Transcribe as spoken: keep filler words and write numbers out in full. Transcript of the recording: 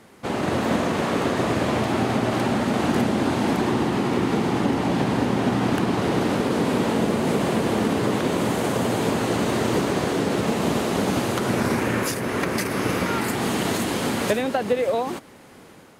Kani man ta diri oh.